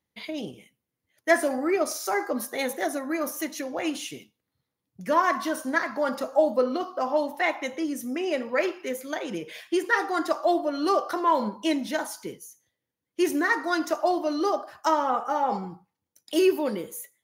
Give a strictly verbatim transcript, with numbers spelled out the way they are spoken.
hand. There's a real circumstance. There's a real situation. God just not going to overlook the whole fact that these men raped this lady. He's not going to overlook, come on, injustice. He's not going to overlook uh, um, evilness.